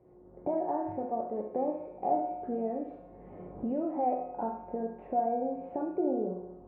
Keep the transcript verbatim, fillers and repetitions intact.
Tell us about the best experience you had after trying something new.